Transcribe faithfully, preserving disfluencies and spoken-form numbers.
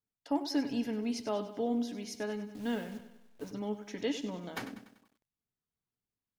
Thompson even respelled Baum's respelling "known" as the more traditional "known".